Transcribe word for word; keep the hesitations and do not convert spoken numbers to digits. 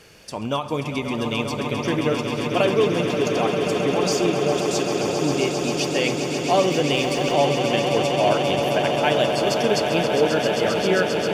So I'm not going to give you the names of the contributors, but I will link to this document. So if you want to see more specifically who did each thing, all of the names and all of the mentors are in fact highlighted. So let's do this in order that they are here.